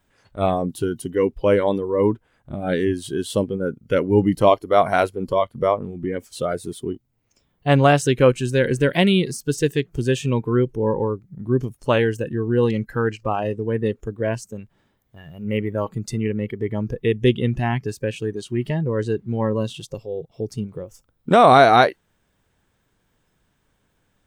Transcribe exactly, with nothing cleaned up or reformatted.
um, to to go play on the road uh, is is something that, that will be talked about, has been talked about, and will be emphasized this week. And lastly, Coach, is there is there any specific positional group or, or group of players that you're really encouraged by the way they've progressed, and and maybe they'll continue to make a big um, a big impact, especially this weekend, or is it more or less just the whole whole team growth? No, I, I